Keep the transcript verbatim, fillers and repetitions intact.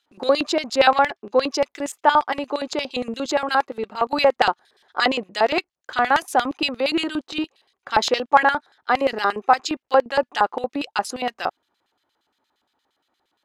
गोंयचें जेवण गोंयचे क्रिस्तांव आनी गोंयचे हिंदू जेवणांत विभागूं येता आनी दरेक खाणां सामकी वेगळी रुची खाशेलपणां आनी रांदपाची पद्दत दाखोवपी आसूं येता.